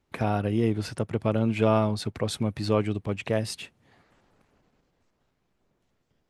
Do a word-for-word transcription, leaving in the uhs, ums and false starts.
Cara, e aí, você tá preparando já o seu próximo episódio do podcast?